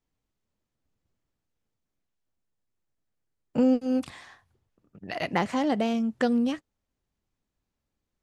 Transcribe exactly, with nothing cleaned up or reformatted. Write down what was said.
Ừm, đại, đại khái là đang cân nhắc.